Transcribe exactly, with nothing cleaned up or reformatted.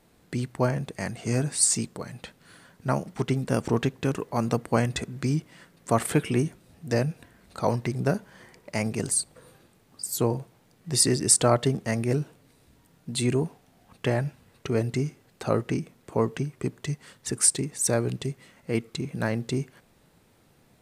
B point and here C point. Now putting the protector on the point B perfectly, then counting the angles. So this is starting angle zero, ten, twenty, thirty, forty, fifty, sixty, seventy, eighty, ninety,